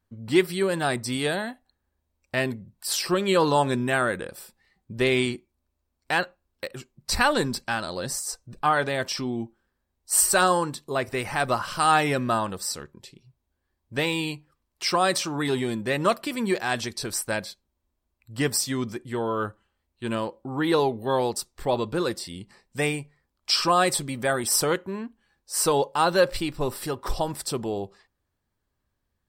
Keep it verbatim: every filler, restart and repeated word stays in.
give you an idea and string you along a narrative. They, an, talent analysts are there to sound like they have a high amount of certainty. They try to reel you in. They're not giving you adjectives that gives you the, your, you know, real world probability. They try to be very certain so other people feel comfortable.